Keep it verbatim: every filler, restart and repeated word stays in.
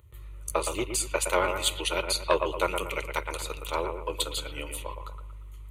Els llits estaven disposats al voltant d'un rectangle central on s'encenia un foc.